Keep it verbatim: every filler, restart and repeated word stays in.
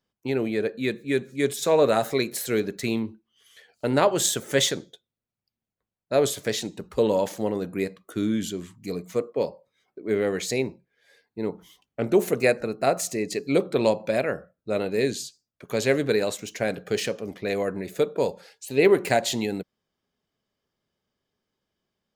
You know, you had, you had, you had, you had solid athletes through the team, and that was sufficient. That was sufficient to pull off one of the great coups of Gaelic football that we've ever seen. You know, and don't forget that at that stage, it looked a lot better than it is because everybody else was trying to push up and play ordinary football. So they were catching you in the